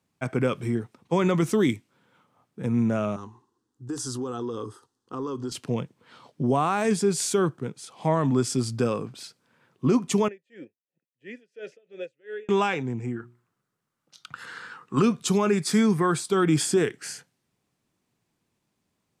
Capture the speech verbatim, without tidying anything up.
wrap it up here. Point number three, and uh, this is what I love. I love this point. Wise as serpents, harmless as doves. Luke twenty-two. Jesus says something that's very enlightening here. Luke twenty-two, verse thirty-six.